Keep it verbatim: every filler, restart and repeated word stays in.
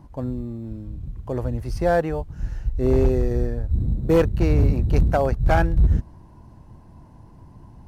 con, con los beneficiarios, eh, ver qué, en qué estado están.